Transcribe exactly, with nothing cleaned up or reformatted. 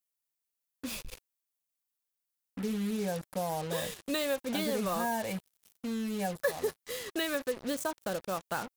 Det är helt galet. Nej, men för grejen var... Det här är helt galet. Nej, men för vi satt där och pratade.